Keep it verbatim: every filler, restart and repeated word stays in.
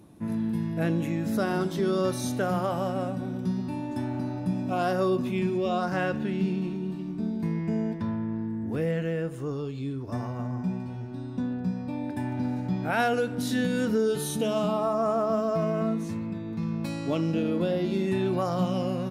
and you found your star. I hope you are happy wherever you are. I look to the stars, wonder where you are.